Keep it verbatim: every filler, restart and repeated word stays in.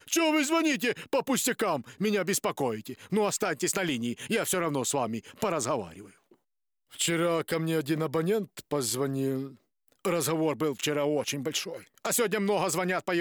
Чего вы звоните по пустякам? Меня беспокоите. Ну, останьтесь на линии, я все равно с вами поразговариваю. Вчера ко мне один абонент позвонил. Разговор был вчера очень большой. А сегодня много звонят по